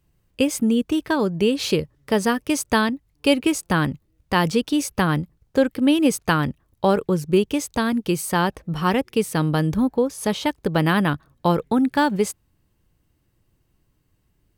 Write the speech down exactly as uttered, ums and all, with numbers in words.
इस नीति का उद्देश्य कज़ाकिस्तान, किर्गिस्तान, ताजिकिस्तान, तुर्कमेनिस्तान और उज़्बेकिस्तान के साथ भारत के संबंधों को सशक्त बनाना और उनका विस्तार